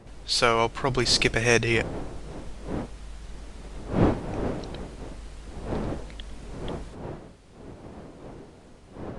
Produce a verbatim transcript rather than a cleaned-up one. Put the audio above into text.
so I'll probably skip ahead here.